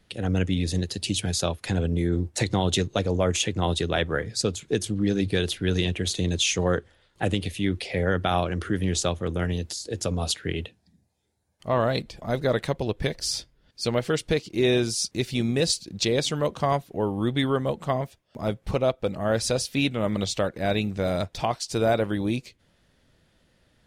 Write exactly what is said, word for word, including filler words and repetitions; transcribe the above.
and I'm going to be using it to teach myself kind of a new technology, like a large technology library. So it's it's really good. It's really interesting. It's short. I think if you care about improving yourself or learning, it's it's a must read. All right. I've got a couple of picks. So my first pick is, if you missed J S Remote Conf or Ruby Remote Conf, I've put up an R S S feed, and I'm going to start adding the talks to that every week.